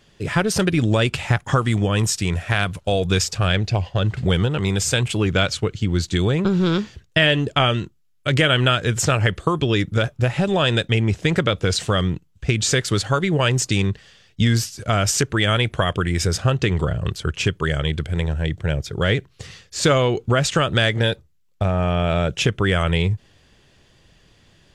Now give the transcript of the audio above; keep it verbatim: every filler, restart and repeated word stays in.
How does somebody like ha- Harvey Weinstein have all this time to hunt women? I mean, essentially, that's what he was doing. Mm-hmm. And um, again, I'm not. It's not hyperbole. The the headline that made me think about this from Page Six was Harvey Weinstein used uh, Cipriani properties as hunting grounds, or Cipriani, depending on how you pronounce it. Right. So, restaurant magnate uh, Cipriani